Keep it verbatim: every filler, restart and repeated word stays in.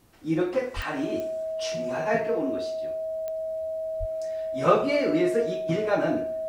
이렇게 달이 중요하다 이렇게 보는 것이죠. 여기에 의해서 이 일간은